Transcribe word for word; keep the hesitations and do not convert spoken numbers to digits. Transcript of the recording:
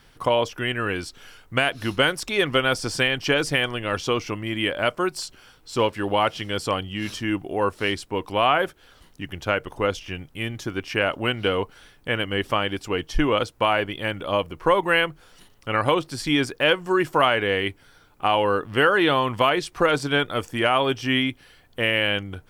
Call screener is Matt Gubensky and Vanessa Sanchez handling our social media efforts. So if you're watching us on YouTube or Facebook Live, you can type a question into the chat window, and it may find its way to us by the end of the program. And our hostess, he is every Friday, our very own Vice President of Theology and